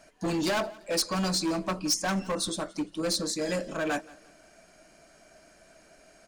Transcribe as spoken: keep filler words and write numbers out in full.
Punjab es conocido en Pakistán por sus actitudes sociales relativamente